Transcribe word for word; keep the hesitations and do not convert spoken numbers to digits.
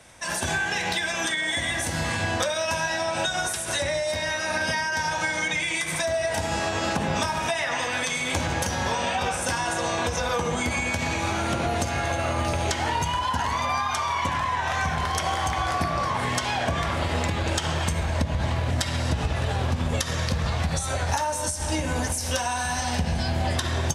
As the spirits fly